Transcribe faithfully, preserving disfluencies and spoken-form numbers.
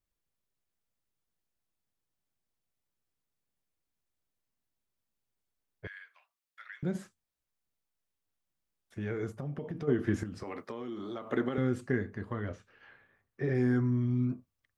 ¿Ves? Sí, está un poquito difícil, sobre todo la primera vez que, que juegas. Em,